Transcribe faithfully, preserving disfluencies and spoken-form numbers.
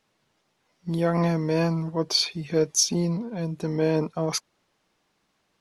The young man what he had seen, and the man asked